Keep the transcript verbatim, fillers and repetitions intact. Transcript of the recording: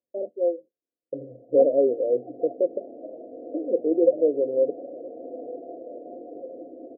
ايوه ايوه. وجهة نظر برضه.